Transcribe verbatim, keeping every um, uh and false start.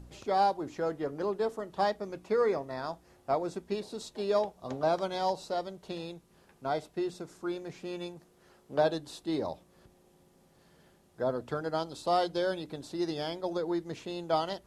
Next job, we've showed you a little different type of material now. That was a piece of steel, eleven L seventeen, nice piece of free machining leaded steel. Got to turn it on the side there, and you can see the angle that we've machined on it.